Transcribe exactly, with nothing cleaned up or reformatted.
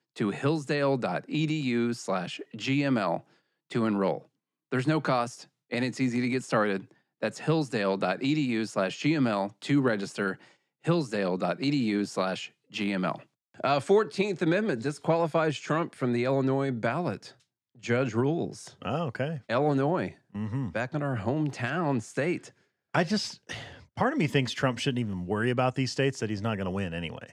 to hillsdale.edu slash GML to enroll. There's no cost, and it's easy to get started. That's hillsdale.edu slash GML to register, hillsdale.edu slash GML. Uh, fourteenth Amendment disqualifies Trump from the Illinois ballot. Judge rules. Oh, okay. Illinois, mm-hmm. back in our hometown state. I just, part of me thinks Trump shouldn't even worry about these states, that he's not going to win anyway.